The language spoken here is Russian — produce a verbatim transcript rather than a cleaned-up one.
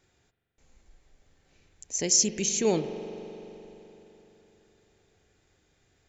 соси писюн